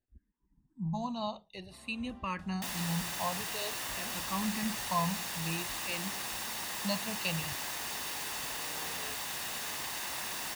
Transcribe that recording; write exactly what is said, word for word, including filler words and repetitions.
Bonner is a senior partner in an auditors and accountants firm based in Letterkenny.